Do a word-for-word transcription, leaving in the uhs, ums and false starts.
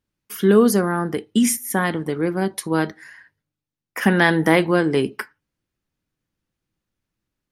flows around the east side of the river toward Canandaigua Lake.